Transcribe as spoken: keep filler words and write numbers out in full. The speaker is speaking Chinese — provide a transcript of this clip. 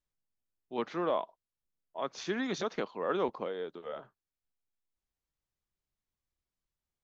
我知道啊，其实一个小铁盒儿就可以，对。